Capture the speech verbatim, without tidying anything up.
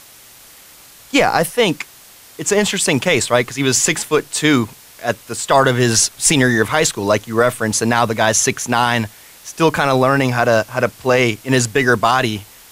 Yeah, I think it's an interesting case, right? Because he was six foot two at the start of his senior year of high school, like you referenced, and now the guy's six nine, still kind of learning how to how to play in his bigger body.